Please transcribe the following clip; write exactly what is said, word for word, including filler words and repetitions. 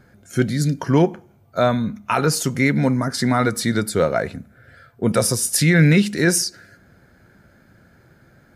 für diesen Club ähm, alles zu geben und maximale Ziele zu erreichen. Und dass das Ziel nicht ist,